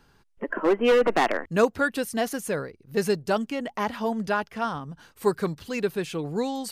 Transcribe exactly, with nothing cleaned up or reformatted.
The cozier, the better. No purchase necessary. Visit Dunkin at home dot com for complete official rules,